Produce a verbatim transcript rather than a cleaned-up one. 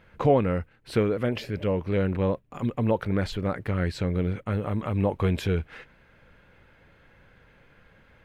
corner, so that eventually the dog learned, well, I'm I'm not going to mess with that guy, so I'm going to I'm I'm not going to